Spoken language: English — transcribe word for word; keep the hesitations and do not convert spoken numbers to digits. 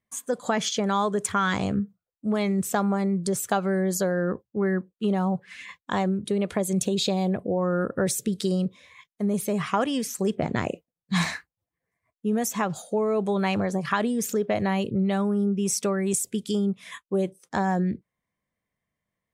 ask the question all the time when someone discovers or we're, you know, I'm doing a presentation or or speaking and they say, how do you sleep at night? You must have horrible nightmares. Like, how do you sleep at night knowing these stories, speaking with um,